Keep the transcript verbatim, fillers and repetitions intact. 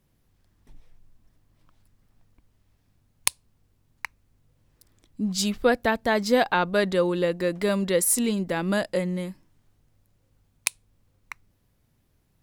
Dzi ƒe tata dze abe ɖe wòle gegem ɖe silinda me ene.